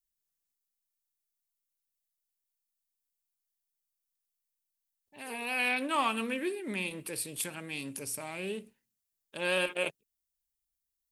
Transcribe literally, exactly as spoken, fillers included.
Eh, no, non mi viene in mente, sinceramente, sai? Eh,